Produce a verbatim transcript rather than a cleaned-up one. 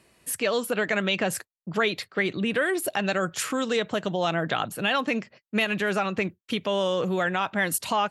skills that are going to make us great, great leaders and that are truly applicable on our jobs. And I don't think managers, I don't think people who are not parents talk